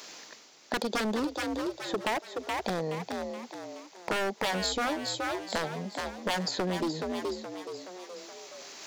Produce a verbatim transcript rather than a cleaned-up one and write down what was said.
Adidandi, Subat, and Go Guan Xue and Wan Sun Li.